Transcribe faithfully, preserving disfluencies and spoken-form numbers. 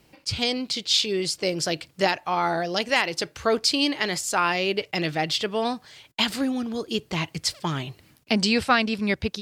tend to choose things like that are like that. It's a protein and a side and a vegetable. Everyone will eat that. It's fine. And do you find even your picky